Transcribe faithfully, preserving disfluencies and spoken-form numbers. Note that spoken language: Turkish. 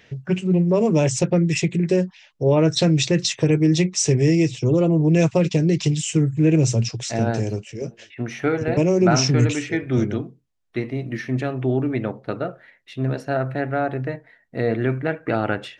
Çok kötü durumda ama Verstappen bir şekilde o araçtan bir şeyler çıkarabilecek bir seviyeye getiriyorlar ama bunu yaparken de ikinci sürücüleri mesela çok sıkıntı Evet. yaratıyor. Şimdi Yani ben şöyle, öyle ben düşünmek şöyle bir şey istiyorum yani. duydum. Dediği düşüncen doğru bir noktada. Şimdi mesela Ferrari'de e, Leclerc bir araç